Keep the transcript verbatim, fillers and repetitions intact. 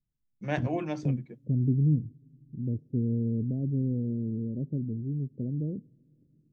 ما قول مثلا كان بكده. كان بجنيه. بس آه، بعد رفع البنزين والكلام دوت